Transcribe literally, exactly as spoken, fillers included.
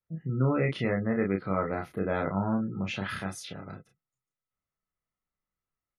نوع کرنل به کار رفته در آن مشخص شود.